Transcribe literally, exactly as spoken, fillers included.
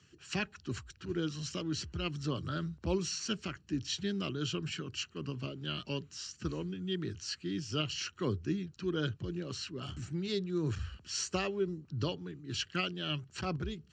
faktów, które zostały sprawdzone, Polsce faktycznie należą się odszkodowania od strony niemieckiej za szkody, które poniosła w mieniu stałym, domy, mieszkania, fabryki.